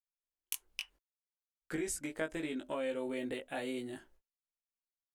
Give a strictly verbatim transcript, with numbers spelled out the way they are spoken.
Chris gi Kathrine ohero wende ahinya.